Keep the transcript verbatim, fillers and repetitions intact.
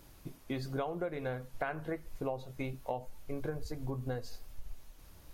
is grounded in a tantric philosophy of intrinsic goodness.